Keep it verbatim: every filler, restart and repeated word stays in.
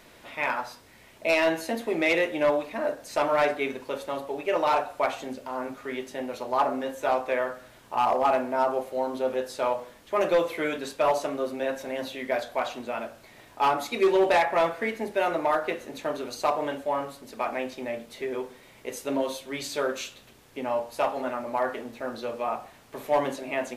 past. And since we made it, you know, we kind of summarized, gave you the Cliff's Notes, but we get a lot of questions on creatine. There's a lot of myths out there, uh, a lot of novel forms of it. So just want to go through, dispel some of those myths, and answer you guys' questions on it. Um, just to give you a little background, creatine's been on the market in terms of a supplement form since about nineteen ninety-two. It's the most researched, you know, supplement on the market in terms of uh, performance-enhancing